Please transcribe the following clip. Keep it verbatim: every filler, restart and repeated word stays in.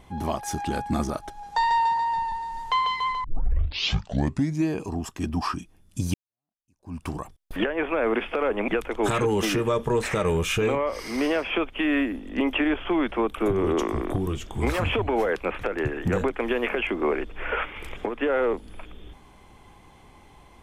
двадцать лет назад. Энциклопедия русской души. Я и культура. Я не знаю, в ресторане я такого... Хороший вопрос, хороший. Но меня все-таки интересует вот... Курочку, курочку. У меня все бывает на столе, да. Об этом я не хочу говорить. Вот я...